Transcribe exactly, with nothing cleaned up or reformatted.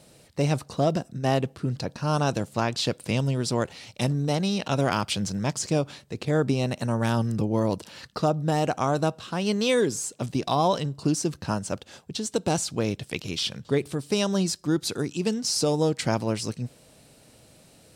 They have Club Med Punta Cana, their flagship family resort, and many other options in Mexico, the Caribbean, and around the world. Club Med are the pioneers of the all-inclusive concept, which is the best way to vacation. Great for families, groups, or even solo travelers looking